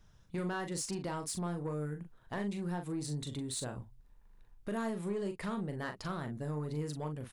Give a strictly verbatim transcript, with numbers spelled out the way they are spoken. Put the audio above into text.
Your Majesty doubts my word, and you have reason to do so. But I have really come in that time, though it is wonderful.